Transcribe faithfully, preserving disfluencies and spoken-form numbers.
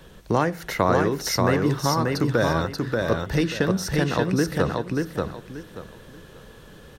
Life trials, Life trials may be hard, may to, be bear, hard to bear, but patience, but patience can outlive can them. Outlive them.